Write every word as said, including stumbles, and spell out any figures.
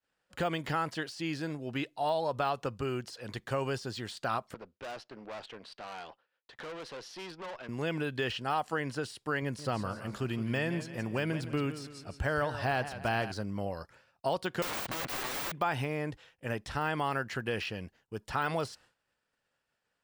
Upcoming concert season will be all about the boots, and Tecovas is your stop for the best in Western style. Tecovas has seasonal and limited edition offerings this spring and summer, including men's and women's boots, apparel, hats, bags, and more. All Tecovas boots are made by hand in a time-honored tradition with timeless